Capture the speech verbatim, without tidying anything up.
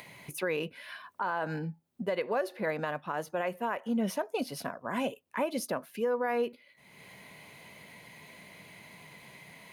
three, um, that it was perimenopause, but I thought, you know, something's just not right. I just don't feel right.